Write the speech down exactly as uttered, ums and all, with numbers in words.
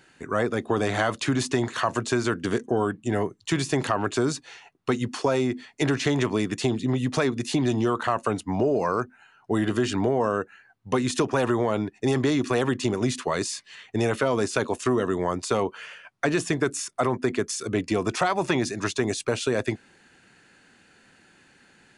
right? Like where they have two distinct conferences or, or you know, two distinct conferences, but you play interchangeably the teams. I mean, you play the teams in your conference more or your division more, but you still play everyone. In the N B A, you play every team at least twice. In the N F L, they cycle through everyone. So I just think that's – I don't think it's a big deal. The travel thing is interesting, especially I think